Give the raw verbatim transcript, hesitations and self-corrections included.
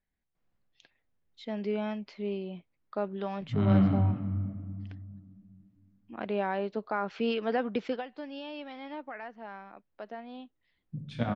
Chandrayaan three कब launch हुआ था? हम्म। अरे यार ये तो काफी मतलब डिफिकल्ट तो नहीं है, ये मैंने ना पढ़ा था, अब पता नहीं। अच्छा।